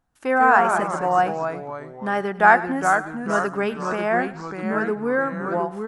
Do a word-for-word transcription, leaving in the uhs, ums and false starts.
Fear I, said the boy, neither darkness, nor the great bear, nor the werewolf,